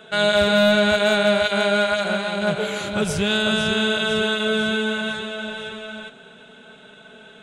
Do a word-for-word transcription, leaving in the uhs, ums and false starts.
حسين